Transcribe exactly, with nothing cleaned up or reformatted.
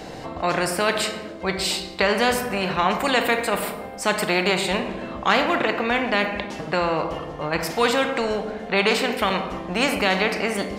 or research which tells us the harmful effects of such radiation, I would recommend that the exposure to radiation from these gadgets is